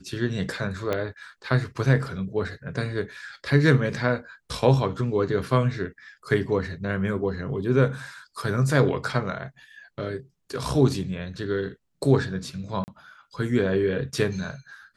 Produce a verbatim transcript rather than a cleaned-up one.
其实你也看得出来，他是不太可能过审的。但是他认为他讨好中国这个方式可以过审，但是没有过审。我觉得可能在我看来，呃，后几年这个过审的情况会越来越艰难。